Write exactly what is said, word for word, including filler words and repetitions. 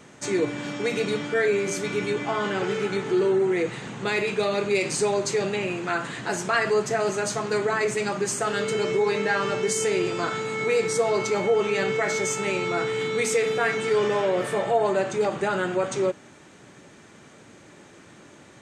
You. We give you praise, we give you honor, we give you glory. Mighty God, we exalt your name. As Bible tells us, from the rising of the sun unto the going down of the same, we exalt your holy and precious name. We say thank you, Lord, for all that you have done and what you have